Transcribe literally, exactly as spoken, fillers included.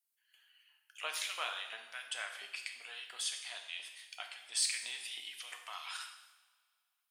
Roedd Llywelyn yn Bendefig Cymreig o Senghennydd ac yn ddisgynydd i Ifor Bach.